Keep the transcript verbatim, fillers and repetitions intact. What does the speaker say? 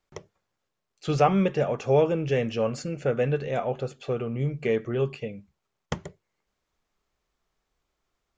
Zusammen mit der Autorin Jane Johnson verwendet er auch das Pseudonym Gabriel King.